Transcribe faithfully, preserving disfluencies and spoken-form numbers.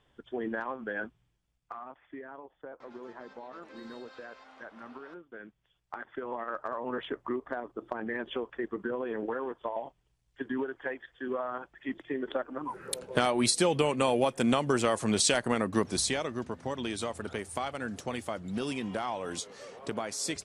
between now and then. Uh, Seattle set a really high bar. We know what that, that number is, and I feel our, our ownership group has the financial capability and wherewithal to do what it takes to, uh, to keep the team in Sacramento. Now, we still don't know what the numbers are from the Sacramento group. The Seattle group reportedly is offered to pay five hundred twenty-five million dollars to buy sixty